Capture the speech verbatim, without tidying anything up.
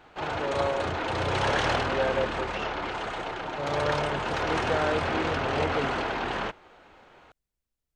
क्या है कि